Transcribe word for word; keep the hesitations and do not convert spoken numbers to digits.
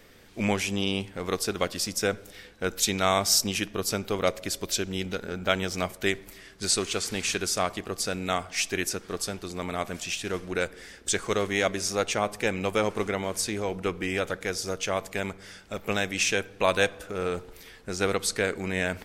umožní v roce dva tisíce třináct snížit procento vratky spotřební daně z nafty ze současných šedesát procent na čtyřicet procent, to znamená, ten příští rok bude přechodový, aby s začátkem nového programovacího období a také s začátkem plné výše plateb z Evropské unie